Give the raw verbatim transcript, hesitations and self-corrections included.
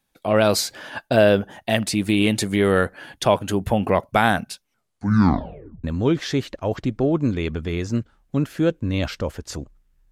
or else um, M T V interviewer talking to a punk rock band. Eine Mulchschicht auch die Bodenlebewesen und führt Nährstoffe zu.